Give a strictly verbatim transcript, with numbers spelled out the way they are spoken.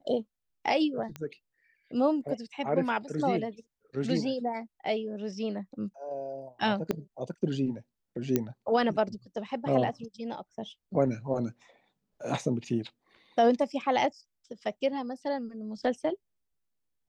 إيه، أيوه. زكي. المهم آه، كنت بتحبه عارف مع بسمة ولا روجين دي؟ روجينا روجينا، أيوه روجينا. م. آه آه اعتقد اعتقد روجينا روجينا وأنا برضو كنت بحب اه حلقات روجينا أكتر. وانا وانا احسن بكتير. طب أنت في حلقات فاكرها مثلا من المسلسل؟